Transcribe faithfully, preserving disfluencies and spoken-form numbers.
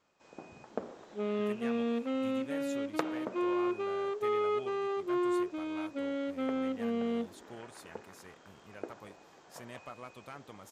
intendiamo di diverso rispetto al telelavoro di cui tanto si è parlato eh, negli anni scorsi, anche se in realtà poi se ne è parlato tanto, ma